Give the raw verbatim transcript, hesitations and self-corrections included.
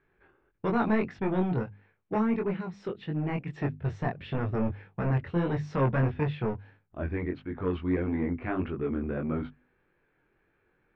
Well, that makes me wonder, why do we have such a negative perception of them when they're clearly so beneficial? I think it's because we only encounter them in their most